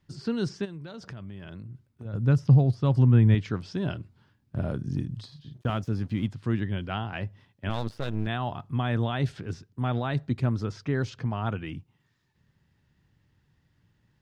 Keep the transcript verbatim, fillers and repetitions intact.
as soon as sin does come in, uh, that's the whole self-limiting nature of sin. Uh, God says, if you eat the fruit, you're going to die. And all of a sudden now my life is my life becomes a scarce commodity.